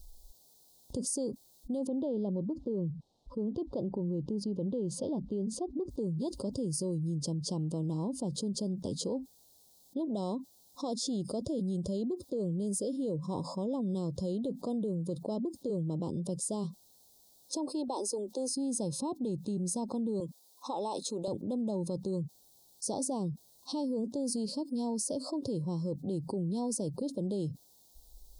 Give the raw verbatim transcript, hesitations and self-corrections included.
Thực sự, nếu vấn đề là một bức tường, hướng tiếp cận của người tư duy vấn đề sẽ là tiến sát bức tường nhất có thể rồi nhìn chằm chằm vào nó và chôn chân tại chỗ. Lúc đó, họ chỉ có thể nhìn thấy bức tường nên dễ hiểu họ khó lòng nào thấy được con đường vượt qua bức tường mà bạn vạch ra. Trong khi bạn dùng tư duy giải pháp để tìm ra con đường, họ lại chủ động đâm đầu vào tường. Rõ ràng, hai hướng tư duy khác nhau sẽ không thể hòa hợp để cùng nhau giải quyết vấn đề.